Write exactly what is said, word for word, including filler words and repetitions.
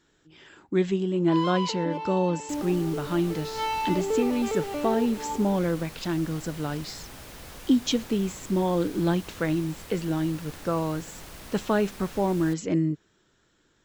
revealing a lighter gauze screen behind it and a series of five smaller rectangles of light. Each of these small light frames is lined with gauze. The five performers in